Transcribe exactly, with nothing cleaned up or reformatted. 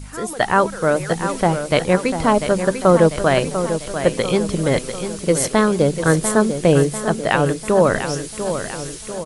This is the outgrowth of the fact that every type of the photoplay, but the intimate, is founded on some phase of the out of doors.